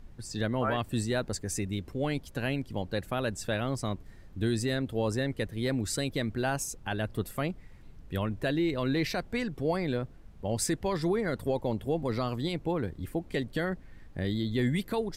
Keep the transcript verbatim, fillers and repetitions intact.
Si jamais on ouais. va en fusillade, parce que c'est des points qui traînent qui vont peut-être faire la différence entre deuxième, troisième, quatrième ou cinquième place à la toute fin. Puis on est allé, on l'a échappé le point, là. On ne sait pas jouer un trois contre trois. Moi, j'en reviens pas, là. Il faut que quelqu'un... Euh, il y a huit coachs